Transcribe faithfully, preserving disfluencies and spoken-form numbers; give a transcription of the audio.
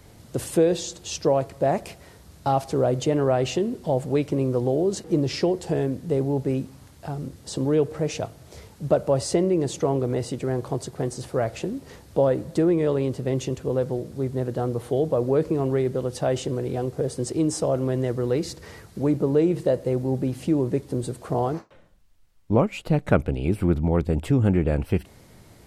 The first strike back after a generation of weakening the laws. In the short term, there will be um, some real pressure. But by sending a stronger message around consequences for action, by doing early intervention to a level we've never done before, by working on rehabilitation when a young person's inside and when they're released, we believe that there will be fewer victims of crime. Large tech companies with more than two hundred fifty